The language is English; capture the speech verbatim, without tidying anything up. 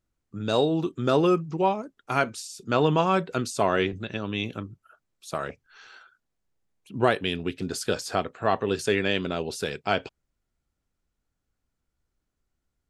Meld Melodwad. I'm Melamod. I'm sorry, Naomi. I'm sorry. Write me and we can discuss how to properly say your name, and I will say it. I